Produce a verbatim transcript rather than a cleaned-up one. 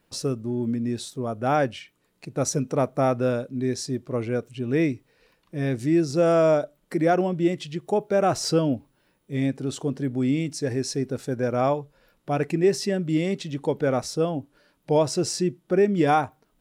do ministro Haddad, que está sendo tratada nesse projeto de lei, é, visa criar um ambiente de cooperação entre os contribuintes e a Receita Federal, para que nesse ambiente de cooperação possa se premiar